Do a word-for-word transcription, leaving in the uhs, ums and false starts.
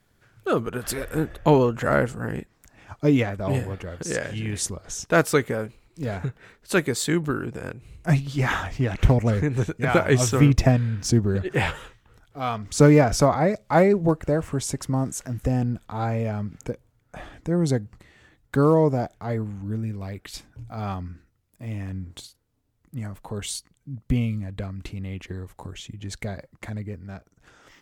No, but it's uh, all-wheel drive, right? Oh yeah, the all-wheel yeah. drive is yeah. useless. That's like a yeah. It's like a Subaru then. Uh, yeah, yeah, totally. the, yeah, the a V ten Subaru. Yeah. Um. So yeah. So I I worked there for six months, and then I um the, there was a girl that I really liked. Um. And you know, of course, being a dumb teenager, of course, you just got kind of getting that